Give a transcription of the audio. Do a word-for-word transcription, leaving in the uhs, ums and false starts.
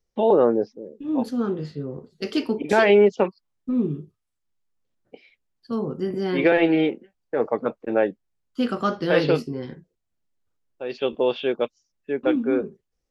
そうなんですね。うん、あ、そうなんですよ。で、結構意外き、にそ、うん、そう、全意然外に手はかかってない。手かかってないで最初、すね。最初と収穫、収穫、うんうん。